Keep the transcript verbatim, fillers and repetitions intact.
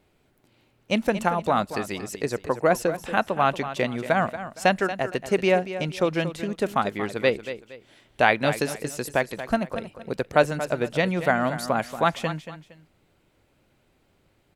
Infantile Blount's disease is a progressive pathologic genuvarum centered at the tibia in children two to five years of age. Diagnosis is suspected clinically with the presence of a genuvarum slash flexion